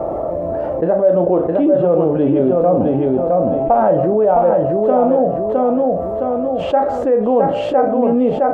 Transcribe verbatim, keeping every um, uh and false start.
E sa fè nou kote, ki jan nou vle jere tan nou? Pa jouer avec tan nou, tan nou, chak seconde, chak minute,